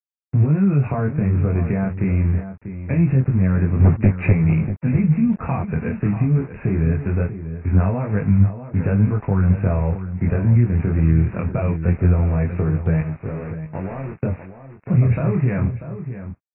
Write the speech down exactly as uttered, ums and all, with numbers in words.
One of the hard things about adapting any type of narrative of Dick Cheney, and they do cop to this, they do say this, is that he's not a lot written, he doesn't record himself, he doesn't give interviews about like his own life sort of thing. So like, a lot of stuff about him